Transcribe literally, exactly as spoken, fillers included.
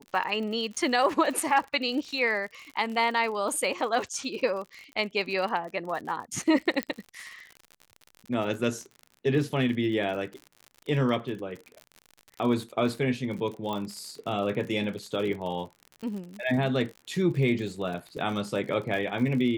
but I need to know what's happening here, and then I will say hello to you and give you a hug and whatnot. No, that's, that's it is funny to be yeah like interrupted. Like I was I was finishing a book once, uh, like at the end of a study hall, mm-hmm. and I had like two pages left. I'm just like, okay, I'm gonna be